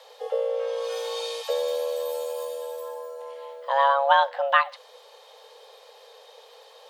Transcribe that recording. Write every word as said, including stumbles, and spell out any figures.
Hello and welcome back to